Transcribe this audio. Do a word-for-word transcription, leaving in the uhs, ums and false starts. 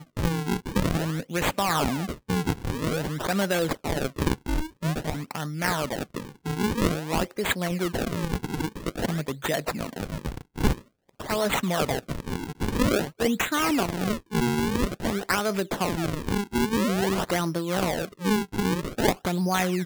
um, respond. And some of those are, um, are marital. I like this language, some of the judgment. Tell us more. I've been trying to come out of the cult down the road, and why we